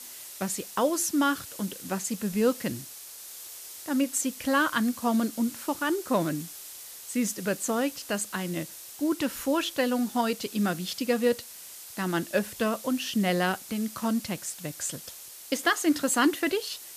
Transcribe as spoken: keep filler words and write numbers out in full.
was sie ausmacht und was sie bewirken, damit sie klar ankommen und vorankommen. Sie ist überzeugt, dass eine gute Vorstellung heute immer wichtiger wird, da man öfter und schneller den Kontext wechselt. Ist das interessant für dich?